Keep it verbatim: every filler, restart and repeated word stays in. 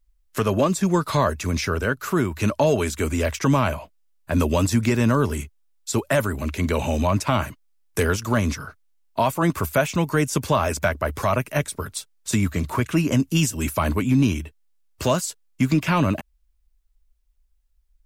For the ones who work hard to ensure their crew can always go the extra mile, and the ones who get in early so everyone can go home on time, there's Grainger, offering professional-grade supplies backed by product experts so you can quickly and easily find what you need. Plus, you can count on